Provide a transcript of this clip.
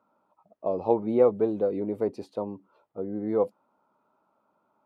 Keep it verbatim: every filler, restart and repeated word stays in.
uh, how we have built a unified system, uh, we have